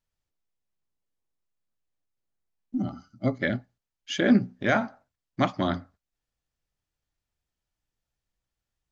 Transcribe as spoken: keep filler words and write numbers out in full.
Ah, okay. Schön. Ja, mach mal.